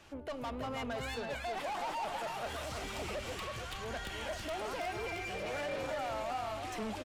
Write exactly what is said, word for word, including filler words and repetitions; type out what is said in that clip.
꿀떡 맘맘의 말씀. 너무 재밌어.